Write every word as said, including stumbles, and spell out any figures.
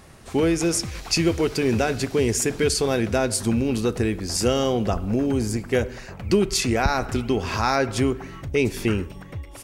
coisas, tive a oportunidade de conhecer personalidades do mundo da televisão, da música, do teatro, do rádio, enfim.